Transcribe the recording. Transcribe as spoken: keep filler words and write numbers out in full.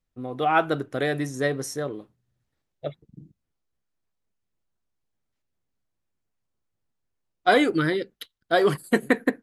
الموضوع عدى بالطريقة دي ازاي بس يلا. ايوه ما هي. ايوه.